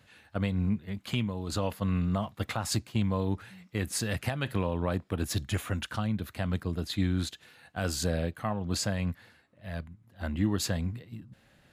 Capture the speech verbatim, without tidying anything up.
I mean, chemo is often not the classic chemo. It's a chemical, all right, but it's a different kind of chemical that's used. As uh, Carmel was saying, uh, and you were saying,